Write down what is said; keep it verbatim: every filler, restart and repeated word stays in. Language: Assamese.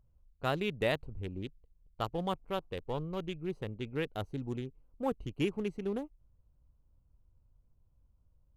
কালি ডেথ ভেলীত তাপমাত্ৰা তেপন্ন ডিগ্ৰী চেণ্টিগ্ৰেড আছিল বুলি মই ঠিকেই শুনিছিলোঁনে?